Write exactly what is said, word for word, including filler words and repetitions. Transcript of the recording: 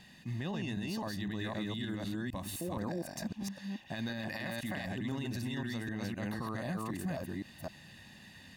millions, arguably, of years before that. And then after you die, millions of years that are going to occur after you die.